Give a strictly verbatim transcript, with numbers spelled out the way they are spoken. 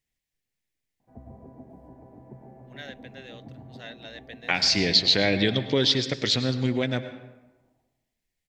Una depende de otra. O sea, la dependencia Así es, o sea, yo no puedo decir esta persona es muy buena